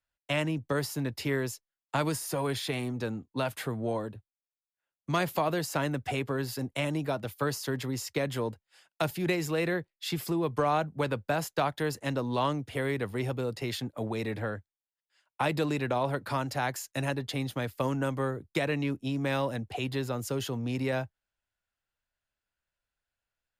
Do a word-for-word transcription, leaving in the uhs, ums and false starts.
Annie burst into tears. I was so ashamed and left her ward. My father signed the papers and Annie got the first surgery scheduled. A few days later, she flew abroad where the best doctors and a long period of rehabilitation awaited her. I deleted all her contacts and had to change my phone number, get a new email and pages on social media.